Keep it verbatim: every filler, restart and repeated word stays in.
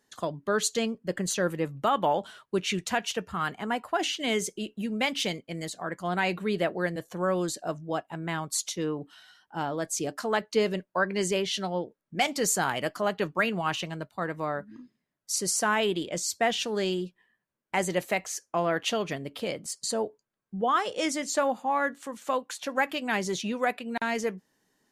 It's called Bursting the Conservative Bubble, which you touched upon. And my question is, you mentioned in this article, and I agree that we're in the throes of what amounts to, uh, let's see, a collective and organizational menticide, a collective brainwashing on the part of our mm-hmm. society, especially as it affects all our children, the kids. So why is it so hard for folks to recognize this? You recognize it,